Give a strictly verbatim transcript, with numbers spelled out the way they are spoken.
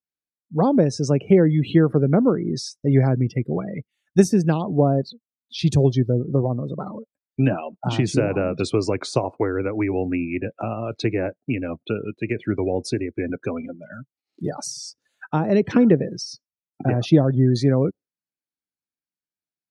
Rhombus is like, hey, are you here for the memories that you had me take away? This is not what she told you the, the run was about. No, she uh, said uh, this was like software that we will need uh, to get, you know, to, to get through the walled city if we end up going in there. Yes. Uh, and it kind of is. Uh, yeah. She argues, you know,